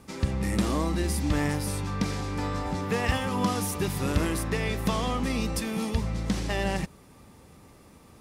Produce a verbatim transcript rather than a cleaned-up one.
In all this mess, there was the first day for me too, and I